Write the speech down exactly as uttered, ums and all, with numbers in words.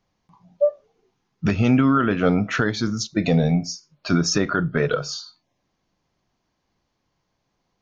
The Hindu religion traces its beginnings to the sacred Vedas.